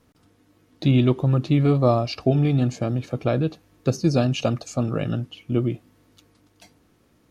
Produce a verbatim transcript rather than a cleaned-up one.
Die Lokomotive war stromlinienförmig verkleidet, das Design stammte von Raymond Loewy.